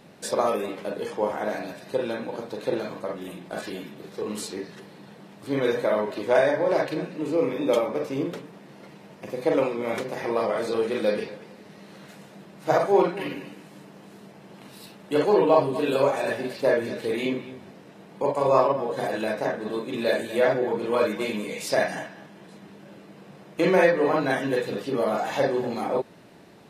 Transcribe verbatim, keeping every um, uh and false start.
إصرار الإخوة على أن أتكلم، وقد تكلم قبلي أخي دكتور مسعد فيما ذكره كفاية، ولكن نزول من عند رغبتهم أتكلم بما فتح الله عز وجل به. فأقول: يقول الله جل وعلا في كتابه الكريم: وقضى ربك ألا تعبدوا إلا إياه وبالوالدين إحسانا، إما يبلغن عندك الكبر أحدهما أو